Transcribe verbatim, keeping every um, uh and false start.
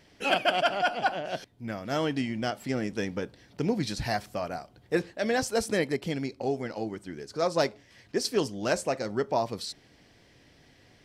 No, not only do you not feel anything, but the movie's just half thought out. It, I mean, that's that's the thing that came to me over and over through this, because I was like, this feels less like a ripoff of